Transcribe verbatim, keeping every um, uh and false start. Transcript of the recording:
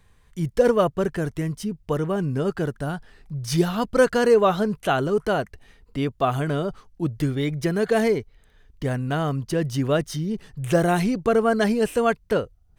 इतर वापरकर्त्यांची पर्वा न करता ज्या प्रकारे वाहन चालवतात ते पाहणं उद्वेगजनक आहे. त्यांना आमच्या जीवाची जराही पर्वा नाही असं वाटतं.